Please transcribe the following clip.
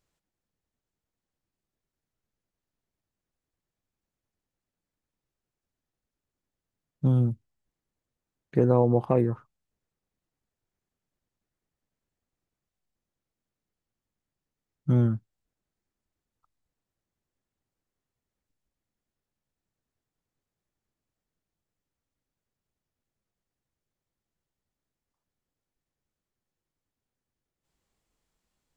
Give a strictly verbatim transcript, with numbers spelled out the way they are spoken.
مم. كده هو مخير. مم.